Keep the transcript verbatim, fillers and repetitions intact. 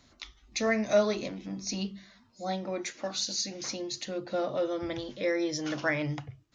During early infancy, language processing seems to occur over many areas in the brain.